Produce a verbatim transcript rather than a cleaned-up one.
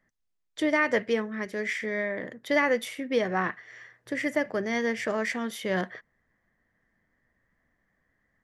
最大的变化就是最大的区别吧，就是在国内的时候上学